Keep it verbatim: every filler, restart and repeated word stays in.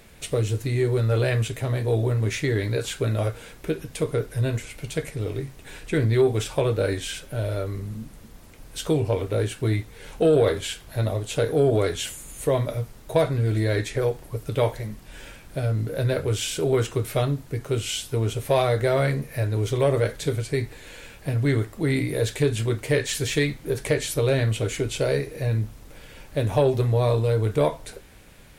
I suppose of the year when the lambs are coming or when we're shearing, that's when I put, took a, an interest particularly. During the August holidays, um, school holidays, we always, and I would say always, from a, quite an early age, helped with the docking. Um, and that was always good fun because there was a fire going and there was a lot of activity. And we, would, we as kids, would catch the sheep, catch the lambs, I should say, and and hold them while they were docked.